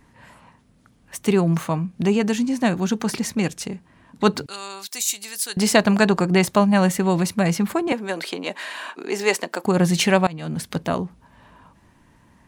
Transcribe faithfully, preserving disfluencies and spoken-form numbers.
с триумфом. Да я даже не знаю, уже после смерти. Вот в тысяча девятьсот десятом году, когда исполнялась его восьмая симфония в Мюнхене, известно, какое разочарование он испытал.